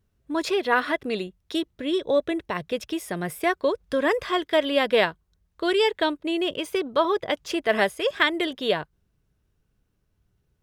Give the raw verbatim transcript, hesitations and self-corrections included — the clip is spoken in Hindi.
मुझे राहत मिली कि प्री ओपेंड पैकेज की समस्या को तुरंत हल कर लिया गया। कूरियर कंपनी ने इसे बहुत अच्छी तरह से हैंडल किया।